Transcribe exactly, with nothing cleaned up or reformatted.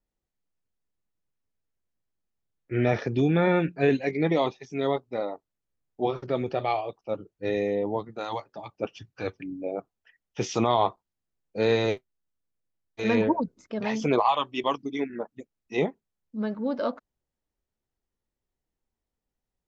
مخدومة الأجنبي، أه تحس إن هي واخدة واخدة متابعة أكتر، آه، واخدة وقت أكتر في الت- في ال- في الصناعة. آه، آه، مجهود بحس كمان. إن العربي برضو ليهم إيه. مجهود اكتر.